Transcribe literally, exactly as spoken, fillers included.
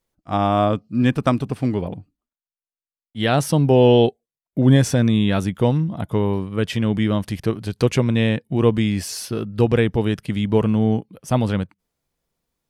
A mne to tam toto fungovalo. Ja som bol unesený jazykom, ako väčšinou bývam v týchto... To, čo mne urobí z dobrej poviedky výbornú, samozrejme,